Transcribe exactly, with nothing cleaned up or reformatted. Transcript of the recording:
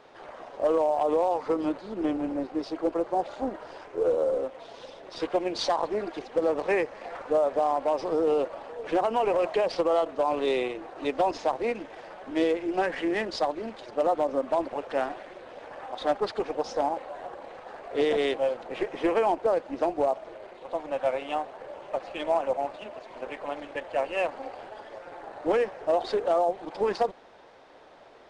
Alors, alors je me dis, mais, mais, mais c'est complètement fou. Euh, c'est comme une sardine qui se baladerait dans... dans, dans euh, généralement, les requins se baladent dans les, les bancs de sardines, mais imaginez une sardine qui se balade dans un banc de requins. C'est un peu ce que je ressens. Et j'ai, j'ai vraiment peur d'être mis en boîte. Pourtant, vous n'avez rien particulièrement à leur en dire, parce que vous avez quand même une belle carrière. Donc... Oui, alors, c'est, alors vous trouvez ça